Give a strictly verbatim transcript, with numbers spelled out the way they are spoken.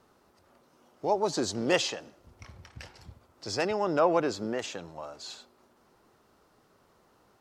What was his mission? Does anyone know what his mission was?